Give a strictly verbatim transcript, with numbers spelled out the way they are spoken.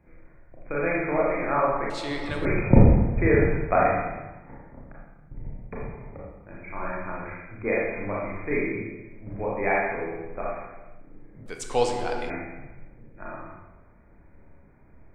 So thanks for watching, and I'll speak to you in a week. Cheers, bye. And try and kind of get from what you see what the actual stuff that's causing that is.